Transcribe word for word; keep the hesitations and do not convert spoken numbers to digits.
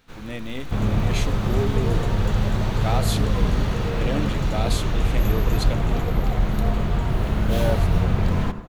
o Nenê, o Nenê chocou e o Cássio, o grande Cássio, defendeu o Cris Campeão. É,